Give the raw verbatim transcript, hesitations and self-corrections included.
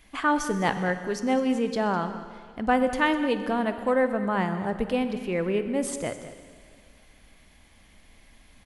House in that murk was no easy job, and by the time we had gone a quarter of a mile, I began to fear we had missed it.